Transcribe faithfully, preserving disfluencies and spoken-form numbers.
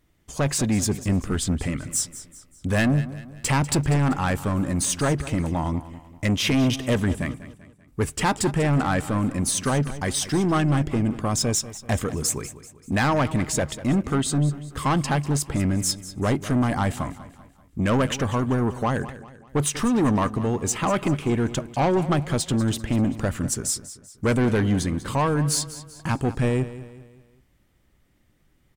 Complexities of in-person payments. Then, Tap to Pay on iPhone and Stripe came along and changed everything. With Tap to Pay on iPhone and Stripe, I streamline my payment process effortlessly. Now I can accept in-person, contactless payments right from my iPhone. No extra hardware required. What's truly remarkable is how I can cater to all of my customers' payment preferences, whether they're using cards, Apple Pay,